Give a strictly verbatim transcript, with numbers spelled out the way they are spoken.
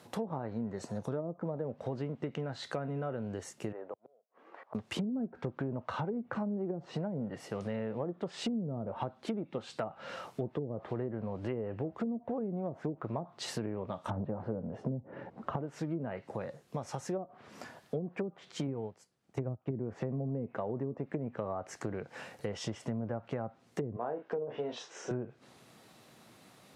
とはいいんですね。これはあくまでも個人的な主観になるんですけれども、あのピンマイク特有の軽い感じがしないんですよね。割と芯のあるはっきりとした音が取れるので、僕の声にはすごくマッチするような感じがするんですね。軽すぎない声。まあさすが音響機器を手掛ける専門メーカーオーディオテクニカが作るシステムだけあって、マイクの品質